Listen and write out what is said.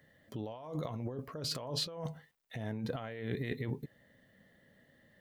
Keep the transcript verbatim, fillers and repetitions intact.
blog on WordPress also, and I it, it,